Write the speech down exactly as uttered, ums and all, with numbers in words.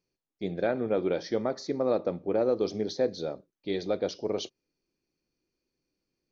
Tindran una duració màxima de la temporada dos mil setze, que és la que es correspon.